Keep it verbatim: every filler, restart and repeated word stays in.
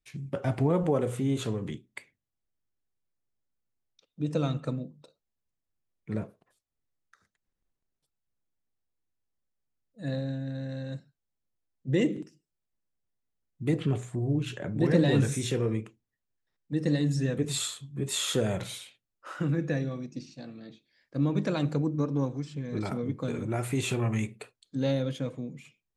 ابواب ولا في شبابيك؟ بيت العنكبوت. لا. آه بيت. بيت ما فيهوش بيت ابواب ولا في العز. شبابيك؟ بيت العز يا بيت ابني. الش... بيت الشعر. بيت، ايوه بيت الشعر ماشي. طب ما بيت العنكبوت برضه ما فيهوش لا. شبابيك ولا لا؟ لا في شبابيك. لا يا باشا ما فيهوش.